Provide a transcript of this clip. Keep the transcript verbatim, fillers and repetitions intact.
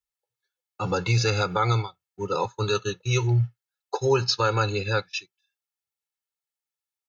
Aber dieser Herr Bangemann wurde auch von der Regierung Kohl zweimal hierher geschickt.